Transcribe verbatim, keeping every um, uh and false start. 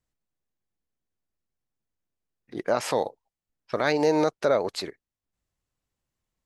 いや、そう。そう来年になったら落ちる。